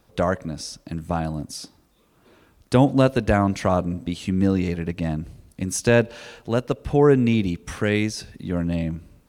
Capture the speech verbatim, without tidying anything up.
darkness, and violence. Don't let the downtrodden be humiliated again. Instead, let the poor and needy praise your name.